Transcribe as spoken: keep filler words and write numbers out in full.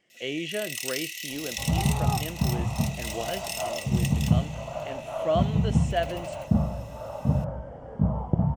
Asia, grace to you and peace from him who is and was and who is to come, and from the seven